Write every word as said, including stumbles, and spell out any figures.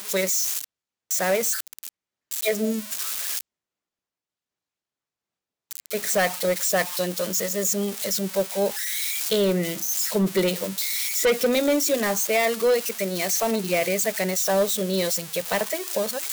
pues, ¿sabes? Es exacto, exacto. Entonces es un, es un poco eh, complejo. Sé que me mencionaste algo de que tenías familiares acá en Estados Unidos. ¿En qué parte? ¿Puedo saber?